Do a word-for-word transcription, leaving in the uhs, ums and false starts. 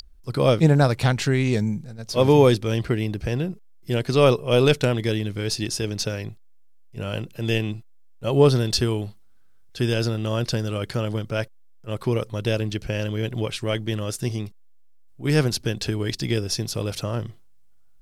Look, I've, in another country and, and that's. I've always been pretty independent, you know, because I I left home to go to university at seventeen, you know, and, and then it wasn't until two thousand nineteen that I kind of went back and I caught up with my dad in Japan and we went and watched rugby and I was thinking, we haven't spent two weeks together since I left home.